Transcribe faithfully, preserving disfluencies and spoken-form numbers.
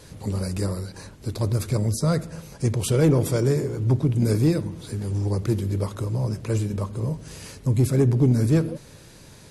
pendant la guerre de trente-neuf quarante-cinq. Et pour cela, il en fallait beaucoup de navires. Vous vous rappelez du débarquement, des plages du débarquement. Donc il fallait beaucoup de navires.